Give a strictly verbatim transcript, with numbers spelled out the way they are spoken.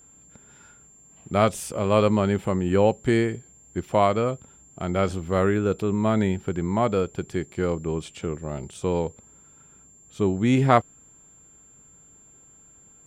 That's a lot of money from your pay, the father, and that's very little money for the mother to take care of those children. So, so we have